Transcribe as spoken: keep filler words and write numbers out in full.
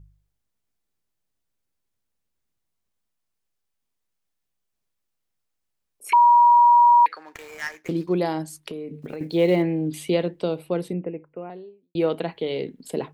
Como que hay películas que requieren cierto esfuerzo intelectual y otras que se las